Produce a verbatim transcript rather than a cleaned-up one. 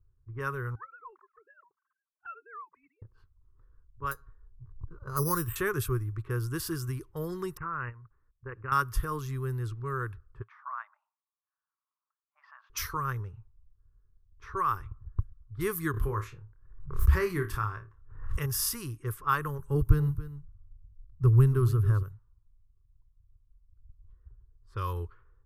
together. And but I wanted to share this with you because this is the only time that God tells you in His Word to try me. He says, try me. Try. Give your portion. Pay your tithe. And see if I don't open the windows of heaven. So